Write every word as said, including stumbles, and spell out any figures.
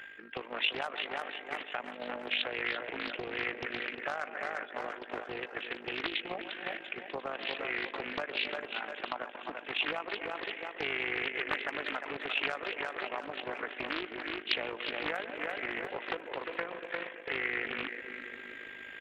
Intorno a Schiavi estamos eh, a punto de, de licitar las nuevas rutas de, de senderismo, que todas eh, convergen a la llamada Cruz de Schiavi. Eh, en esta misma Cruz de Schiavi acabamos de recibir, ya oficial, eh, o cien por ciento eh,